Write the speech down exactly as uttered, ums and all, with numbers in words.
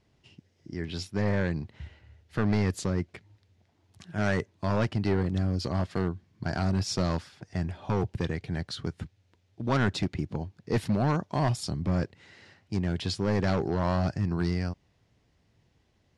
you're just there. And for me, it's like, all right, all I can do right now is offer my honest self and hope that it connects with one or two people. If more, awesome. But, you know, just lay it out raw and real.